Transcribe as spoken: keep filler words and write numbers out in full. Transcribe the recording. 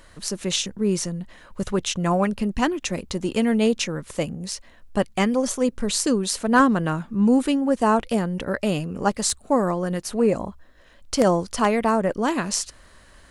of sufficient reason with which no one can penetrate to the inner nature of things, but endlessly pursues phenomena, moving without end or aim, like a squirrel in its wheel, till, tired out at last,